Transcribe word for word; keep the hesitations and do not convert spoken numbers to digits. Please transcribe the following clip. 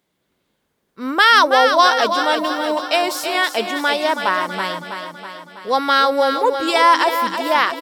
Mmaa a wɔwɔ adwuma no mu resua adwumayɛ baanan. Wɔmaa wɔn mu biara afidie a